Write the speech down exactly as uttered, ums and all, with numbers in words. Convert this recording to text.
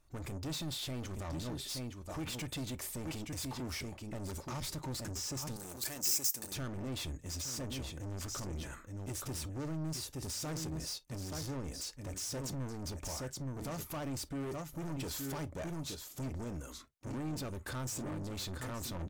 When conditions change without notice, quick strategic thinking is crucial, and with obstacles consistently impending, determination is essential in overcoming them. It's this willingness, decisiveness, and resilience that sets Marines apart. With our fighting spirit, we don't just fight battles, we win them. Marines are the constant our nation counts on